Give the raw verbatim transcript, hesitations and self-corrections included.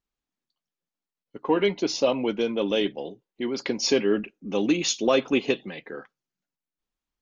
According to some within the label, he was considered the least likely hitmaker.